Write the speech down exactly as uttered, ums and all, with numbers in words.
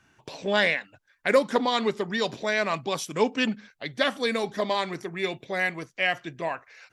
plan. I don't come on with a real plan on Busted Open. I definitely don't come on with a real plan with After Dark.